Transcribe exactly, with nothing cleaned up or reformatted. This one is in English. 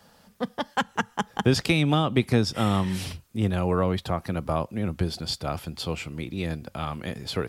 This came up because, um, you know, we're always talking about, you know, business stuff and social media and um, it sort